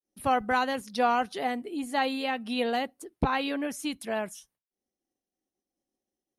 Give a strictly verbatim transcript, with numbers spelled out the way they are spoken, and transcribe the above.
for brothers George and Isaiah Gillett, pioneer settlers.